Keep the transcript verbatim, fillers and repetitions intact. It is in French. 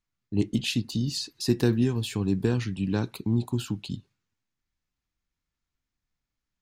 Les Hitchitis s'établirent sur les berges du lac Miccosukee.